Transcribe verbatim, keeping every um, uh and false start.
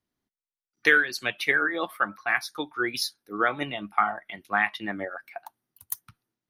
There is material from Classical Greece, the Roman Empire, and Latin America.